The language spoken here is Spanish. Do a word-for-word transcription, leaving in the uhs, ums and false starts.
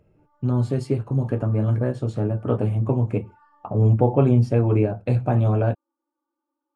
No sé si es como que también las redes sociales protegen como que a un poco la inseguridad española